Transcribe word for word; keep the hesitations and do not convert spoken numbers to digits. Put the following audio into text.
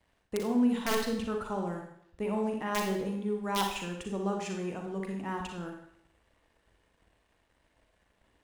They only heightened her color, they only added a new rapture to the luxury of looking at her.